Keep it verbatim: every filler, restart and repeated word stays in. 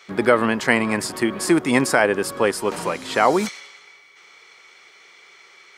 the Government Training Institute and see what the inside of this place looks like, shall we?